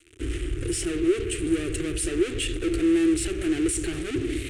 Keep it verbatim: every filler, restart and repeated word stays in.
ሰዎች የጥበብ ሰዎች እውቅናን ሰጥተናል እስካሁን